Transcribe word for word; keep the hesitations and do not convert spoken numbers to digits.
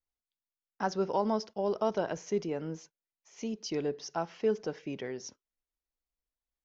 As with almost all other ascidians, sea tulips are filter feeders.